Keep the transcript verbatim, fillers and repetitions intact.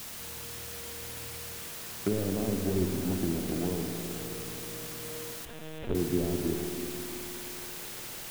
There are a lot of ways of looking at the world. That is the obvious.